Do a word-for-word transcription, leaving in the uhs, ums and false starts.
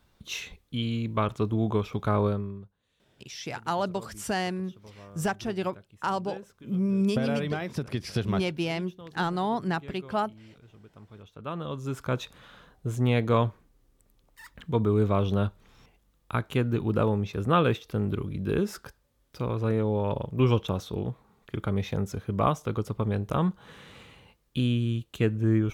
I bardzo długo szukałem. Alebo chcem začať ro- alebo Ferrari mindset, keď chceš mať. Neviem, áno, napríklad. Żeby tam chociaż te dane odzyskać z niego, bo były ważne. A kiedy udało mi się znaleźć ten drugi dysk, to zajęło dużo czasu, kilka miesięcy chyba, z tego co pamiętam. I kiedy już